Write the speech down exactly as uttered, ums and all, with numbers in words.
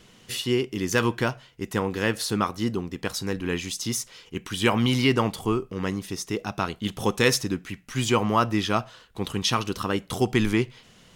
et les avocats étaient en grève ce mardi, donc des personnels de la justice, et plusieurs milliers d'entre eux ont manifesté à Paris. Ils protestent, et depuis plusieurs mois déjà, contre une charge de travail trop élevée